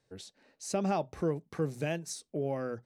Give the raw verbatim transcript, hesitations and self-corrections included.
somehow pre- prevents or